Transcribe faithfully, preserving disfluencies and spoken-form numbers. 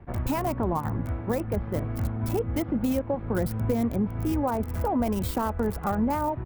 panic alarm, brake assist. Take this vehicle for a spin and see why so many shoppers are now